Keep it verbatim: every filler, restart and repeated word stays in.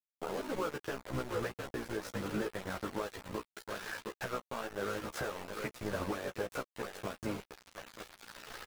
I wonder why the gentlemen who make a business and a living out of writing books ever find their own film fitting in a way of their subjects like me.